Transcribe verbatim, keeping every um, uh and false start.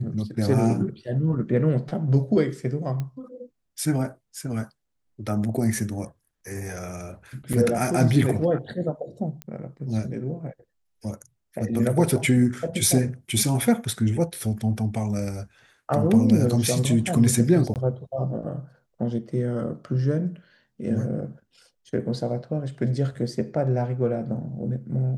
Un C'est c'est le, opéra. le piano. Le piano, on tape beaucoup avec ses doigts, hein. C'est vrai, c'est vrai. On tape beaucoup avec ses doigts. Et euh, Et faut puis, euh, être la ha- position habile, des quoi. doigts est très importante. La Ouais, position des doigts, elle, ouais. Faut être- elle est Mais quoi, toi, importante. tu, tu sais, tu sais en faire parce que je vois, t'en, t'en, t'en parles, euh, Ah t'en oui, parles oui, euh, euh, je comme suis un si grand tu, tu fan. J'ai connaissais fait le bien, quoi. conservatoire euh, quand j'étais euh, plus jeune. Et Ouais. euh, je fais le conservatoire et je peux te dire que c'est pas de la rigolade, hein. Honnêtement,